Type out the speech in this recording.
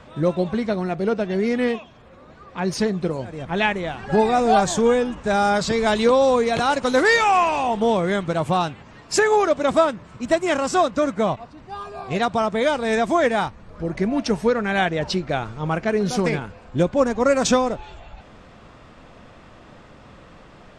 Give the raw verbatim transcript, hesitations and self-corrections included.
Lo complica con la pelota que viene al centro, al área. Bogado la suelta, llega Lioy al arco, el desvío. Muy bien, Perafán. Seguro, Perafán. Y tenías razón, Turco. Era para pegarle desde afuera. Porque muchos fueron al área, chica, a marcar en zona. Lo pone a correr a Shore.